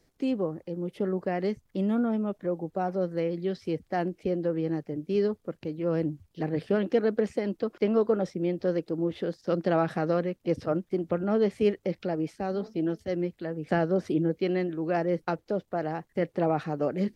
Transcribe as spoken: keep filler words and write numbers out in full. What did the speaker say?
activos en muchos lugares y no nos hemos preocupado de ellos si están siendo bien atendidos, porque yo en la región que represento tengo conocimiento de que muchos son trabajadores que son, por no decir esclavizados, sino semi-esclavizados y no tienen lugares aptos para ser trabajadores.